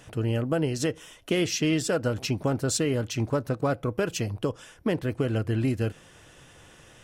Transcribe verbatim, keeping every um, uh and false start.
Tonia albanese, che è scesa dal cinquantasei al cinquantaquattro per cento, mentre quella del leader